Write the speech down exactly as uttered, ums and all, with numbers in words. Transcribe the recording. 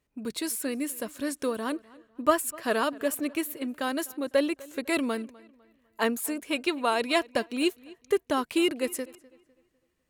بہٕ چھس سٲنس سفرس دوران بس خراب گژھنہٕ کس امکانس متعلق فکر مند، امہ سۭتۍ ہیٚکہ واریاہ تکلیف تہٕ تاخیر گژھتھ۔